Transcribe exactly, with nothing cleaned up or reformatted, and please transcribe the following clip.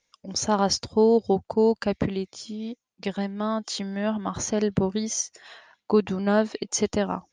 Sarastro, Rocco, Capuletti, Grémin, Timur, Marcel, Boris Godounov, et cetera.